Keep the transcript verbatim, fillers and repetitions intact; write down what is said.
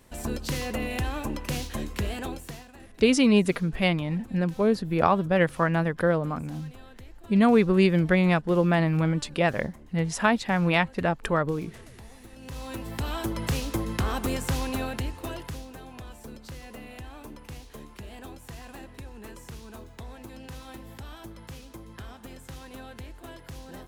Daisy needs a companion, and the boys would be all the better for another girl among them. You know we believe in bringing up little men and women together, and it is high time we acted up to our belief.